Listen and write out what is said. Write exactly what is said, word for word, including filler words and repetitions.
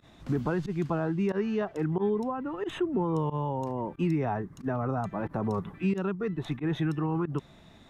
Me parece que para el día a día el modo urbano es un modo ideal, la verdad, para esta moto. Y de repente, si querés en otro momento